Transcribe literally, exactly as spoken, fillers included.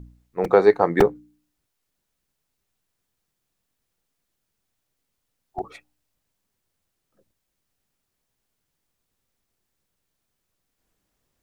Nunca se cambió. Uy,